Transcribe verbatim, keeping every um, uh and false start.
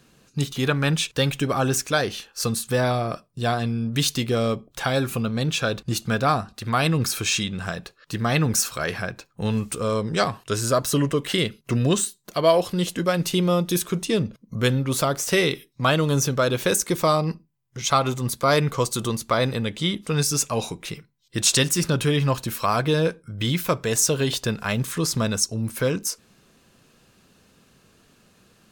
Nicht jeder Mensch denkt über alles gleich, sonst wäre ja ein wichtiger Teil von der Menschheit nicht mehr da. Die Meinungsverschiedenheit, die Meinungsfreiheit. Und ähm, ja, das ist absolut okay. Du musst aber auch nicht über ein Thema diskutieren. Wenn du sagst, hey, Meinungen sind beide festgefahren, schadet uns beiden, kostet uns beiden Energie, dann ist es auch okay. Jetzt stellt sich natürlich noch die Frage, wie verbessere ich den Einfluss meines Umfelds?